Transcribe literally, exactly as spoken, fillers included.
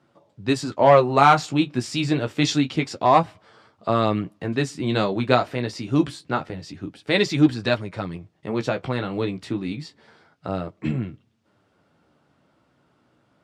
this is our last week. The season officially kicks off. Um, and this, you know, we got Fantasy Hoops, not Fantasy Hoops. Fantasy Hoops is definitely coming, in which I plan on winning two leagues. Uh,